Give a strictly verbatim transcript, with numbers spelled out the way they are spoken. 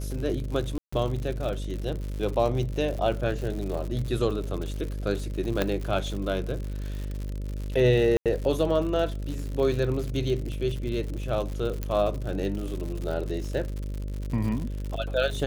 Şimdi ilk maçımız Banvit'e karşıydı. Ve Banvit'te Alper Şengün vardı. İlk kez orada tanıştık. Tanıştık dediğim hani karşımdaydı. Ee, o zamanlar biz boylarımız bir yetmiş beş bir yetmiş altı falan. Hani en uzunumuz neredeyse. Hı hı. Alper